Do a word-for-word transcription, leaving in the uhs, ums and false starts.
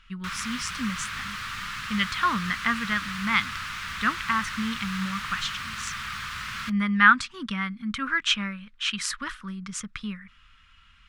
you will cease to miss them, in a tone that evidently meant, "Don't ask me any more questions." And then mounting again into her chariot, she swiftly disappeared.